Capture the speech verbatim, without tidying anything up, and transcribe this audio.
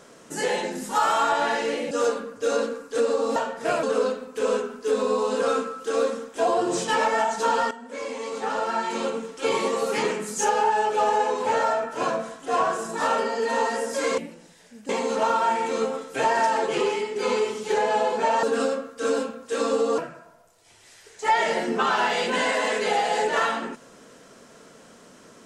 Sind frei, du, du, du, du, du, du, du, und statt man mich ein, in finstere Kerker, das alles singt, du rein, verliebliche Welt, du, du, du, denn meine